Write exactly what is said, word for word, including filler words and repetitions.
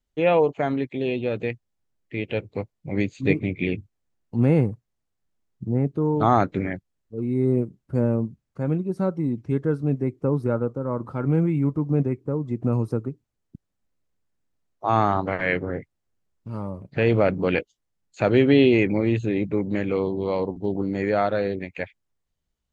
या और फैमिली के लिए जाते थिएटर को मूवीज मैं देखने के लिए? मैं मैं तो हाँ तुम्हें। ये फै, फैमिली के साथ ही थिएटर्स में देखता हूँ ज्यादातर, और घर में भी यूट्यूब में देखता हूँ जितना हो सके। हाँ भाई भाई, हाँ। सही बात बोले। सभी भी मूवीज यूट्यूब में लोग और गूगल में भी आ रहे हैं क्या?